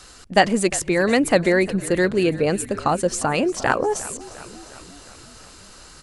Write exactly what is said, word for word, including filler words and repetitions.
That his experiments have very considerably advanced the cause of science, doubtless?